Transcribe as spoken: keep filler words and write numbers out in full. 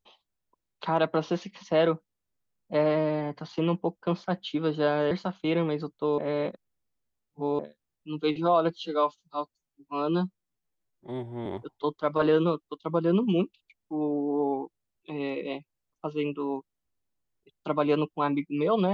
Cara, pra ser sincero, é, tá sendo um pouco cansativa já. É terça-feira, mas eu tô, é, vou, não vejo a hora de chegar ao final de semana. Uhum. Eu tô trabalhando, tô trabalhando muito, tipo, é, fazendo, trabalhando com um amigo meu, né?